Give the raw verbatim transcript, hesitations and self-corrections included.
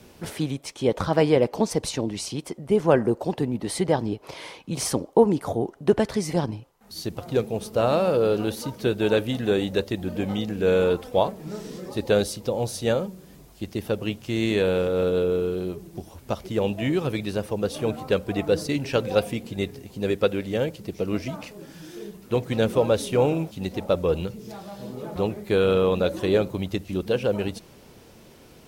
Philippe, qui a travaillé à la conception du site, dévoile le contenu de ce dernier. Ils sont au micro de Patrice Vernet. C'est parti d'un constat. Le site de la ville, il datait de deux mille trois. C'était un site ancien qui était fabriqué euh, pour partie en dur, avec des informations qui étaient un peu dépassées, une charte graphique qui, qui n'avait pas de lien, qui n'était pas logique, donc une information qui n'était pas bonne. Donc euh, on a créé un comité de pilotage à la mairie.